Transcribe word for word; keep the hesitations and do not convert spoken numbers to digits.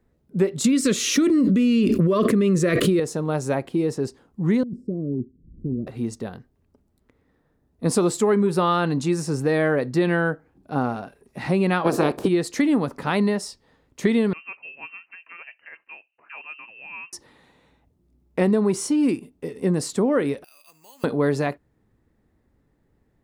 that Jesus shouldn't be welcoming Zacchaeus unless Zacchaeus is really sorry for what he's done. And so the story moves on, and Jesus is there at dinner, uh, hanging out with Zacchaeus, treating him with kindness, treating him. And then we see in the story a moment where Zacchaeus